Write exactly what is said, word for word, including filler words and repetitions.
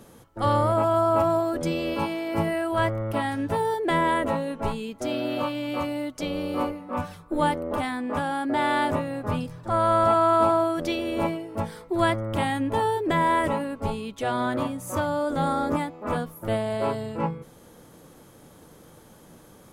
Oh dear, what can the matter be? Dear, dear, what can the matter be? Oh dear, what can the matter be? Johnny's so long at the fair.